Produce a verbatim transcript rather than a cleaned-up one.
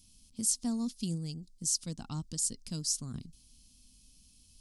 His fellow feeling is for the opposite coastline.